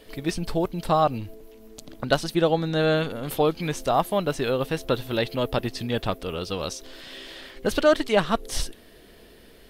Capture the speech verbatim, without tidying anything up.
gewissen toten Pfaden. Und das ist wiederum eine Folgendes davon, dass ihr eure Festplatte vielleicht neu partitioniert habt oder sowas. Das bedeutet, ihr habt